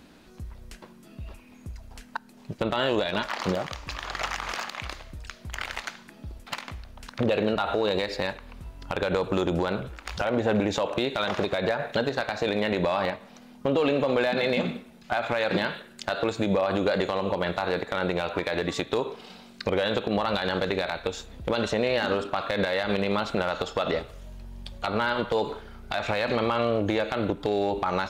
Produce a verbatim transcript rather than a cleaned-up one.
Kentangnya juga enak ya. Dari Mentaku ya guys ya, harga dua puluh ribuan. Kalian bisa beli Shopee, kalian klik aja, nanti saya kasih linknya di bawah ya. Untuk link pembelian ini air fryernya saya tulis di bawah juga di kolom komentar, jadi kalian tinggal klik aja di situ. Harganya cukup murah, nggak nyampe tiga ratus. Cuman di sini harus pakai daya minimal sembilan ratus watt ya, karena untuk air fryer memang dia kan butuh panas